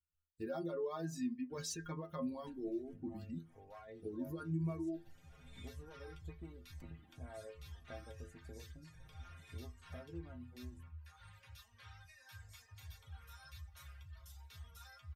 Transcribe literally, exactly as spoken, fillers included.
era nga lwazimbibwa Ssekabaka Mwanga owookubiri oluvannyuma lwo This is a very tricky uh, kind of a situation. With everyone who is